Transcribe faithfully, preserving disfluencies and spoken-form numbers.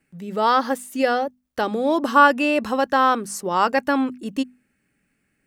विवाहस्य तमोभागे भवतां स्वागतम् इति।